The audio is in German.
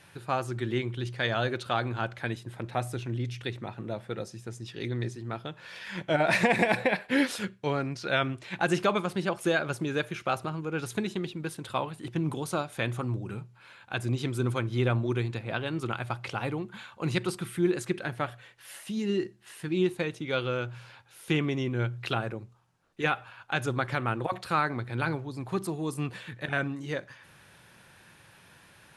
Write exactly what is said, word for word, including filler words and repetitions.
Phase gelegentlich Kajal getragen hat, kann ich einen fantastischen Lidstrich machen dafür, dass ich das nicht regelmäßig mache. Und ähm, also ich glaube, was mich auch sehr, was mir sehr viel Spaß machen würde, das finde ich nämlich ein bisschen traurig. Ich bin ein großer Fan von Mode. Also nicht im Sinne von jeder Mode hinterherrennen, sondern einfach Kleidung. Und ich habe das Gefühl, es gibt einfach viel vielfältigere feminine Kleidung. Ja, also man kann mal einen Rock tragen, man kann lange Hosen, kurze Hosen. Ähm, hier